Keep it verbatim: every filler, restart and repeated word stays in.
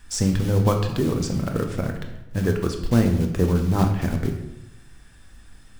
seemed to know what to do, as a matter of fact, and it was plain that they were not happy.